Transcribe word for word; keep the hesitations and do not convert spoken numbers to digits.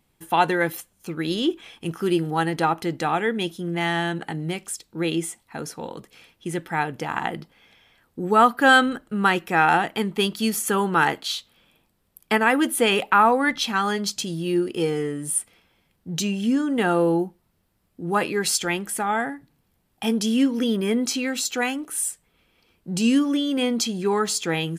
father of three, including one adopted daughter, making them a mixed race household. He's a proud dad. Welcome, Micah, and thank you so much. And I would say our challenge to you is, do you know what your strengths are? And do you lean into your strengths? Do you lean into your strengths